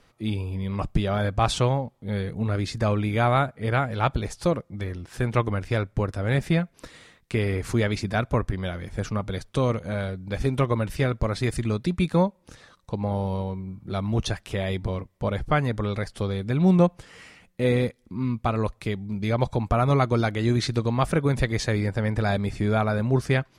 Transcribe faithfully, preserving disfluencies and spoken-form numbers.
y nos pillaba de paso. Eh, una visita obligada era el Apple Store del Centro Comercial Puerta Venecia, que fui a visitar por primera vez. Es un Apple Store eh, de centro comercial, por así decirlo, típico, como las muchas que hay por, por España y por el resto de, del mundo. Eh, para los que, digamos, comparándola con la que yo visito con más frecuencia, que es evidentemente la de mi ciudad, la de Murcia,